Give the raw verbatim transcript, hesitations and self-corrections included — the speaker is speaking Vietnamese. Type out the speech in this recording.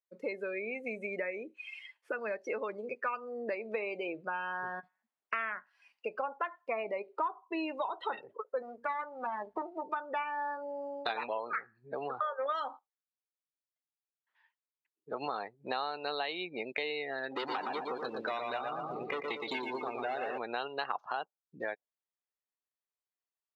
thế giới gì gì đấy. Xong rồi nó triệu hồi những cái con đấy về để mà à cái con tắc kè đấy copy võ thuật của từng con mà Kung Fu Panda toàn bộ. Đúng rồi, đúng không? Đúng rồi, nó nó lấy những cái điểm mạnh nhất của từng con đó, những cái tuyệt chiêu của con đó để mà nó nó học hết rồi